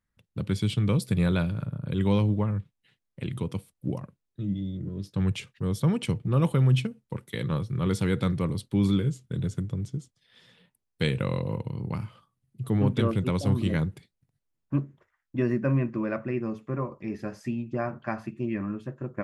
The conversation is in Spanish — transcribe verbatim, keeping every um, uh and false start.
La PlayStation dos tenía la, el God of War. El God of War. Y me gustó mucho. Me gustó mucho. No lo jugué mucho porque no, no le sabía tanto a los puzzles en ese entonces. Pero, wow. ¿Cómo te Yo sí enfrentabas a un también. gigante? Yo sí también tuve la Play dos, pero esa sí ya casi que yo no lo sé, creo que